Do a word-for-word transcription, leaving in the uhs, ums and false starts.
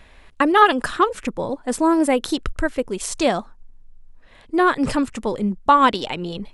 I'm not uncomfortable as long as I keep perfectly still. Not uncomfortable in body, I mean.